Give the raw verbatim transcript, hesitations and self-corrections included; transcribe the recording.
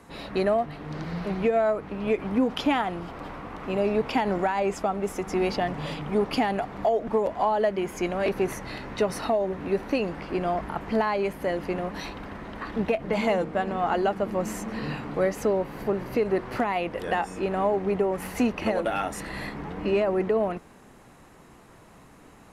You know, you're, you, you can, you know, you can rise from this situation. You can outgrow all of this, you know, if it's just how you think, you know, apply yourself, you know, get the help. I know a lot of us, we're so fulfilled with pride yes. that, you know, we don't seek help. Ask. Yeah, we don't.